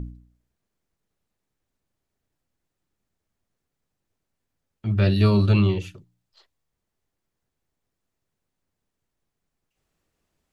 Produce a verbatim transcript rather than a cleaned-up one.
Belli oldu niye şu.